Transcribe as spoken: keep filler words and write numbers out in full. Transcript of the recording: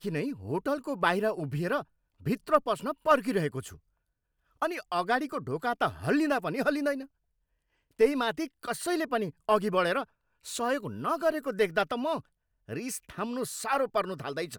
किनै होटलको बाहिर उभिएर भित्र पस्न पर्खिरहेको छु, अनि अगाडिको ढोका त हल्लिँदा पनि हल्लिँदैन। त्यहीमाथि कसैले पनि अघि बढेर सहयोग नगरेको देख्दा त म रिस थाम्नु साह्रो पर्नु थाल्दैछ।